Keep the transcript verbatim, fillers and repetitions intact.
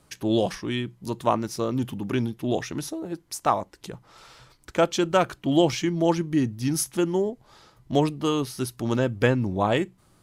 лошо и затова не са нито добри, нито лоши. Мисля, не стават такива. Така че да, като лоши, може би единствено може да се спомене Бен Уайт,